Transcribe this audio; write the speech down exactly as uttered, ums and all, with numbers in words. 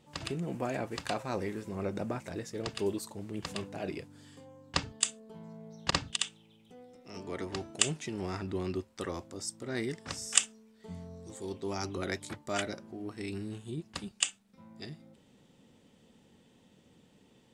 que não vai haver cavaleiros na hora da batalha, serão todos como infantaria. Agora eu vou continuar doando tropas para eles. Vou doar agora aqui para o rei Henrique, né?